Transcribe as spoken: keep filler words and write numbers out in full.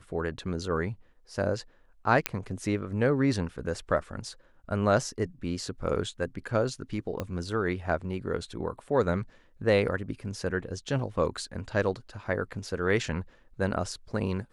forwarded to Missouri, says, "I can conceive of no reason for this preference, unless it be supposed that because the people of Missouri have Negroes to work for them, they are to be considered as gentlefolks entitled to higher consideration than us plain